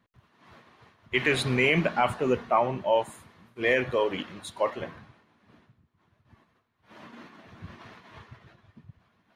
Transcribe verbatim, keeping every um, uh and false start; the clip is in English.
It is named after the town of Blairgowrie in Scotland.